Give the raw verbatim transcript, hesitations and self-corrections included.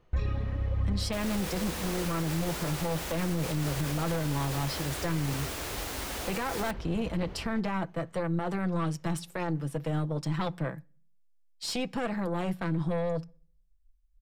And Shannon didn't really want to move her whole family in with her mother-in-law while she was dying. They got lucky, and it turned out that their mother-in-law's best friend was available to help her. She put her life on hold